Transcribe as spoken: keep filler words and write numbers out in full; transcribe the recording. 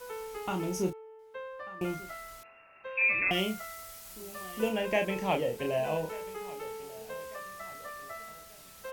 อ่านหนังสือไหมเรื่องนั้นกลายเป็นข่าวใหญ่ไปแล้ว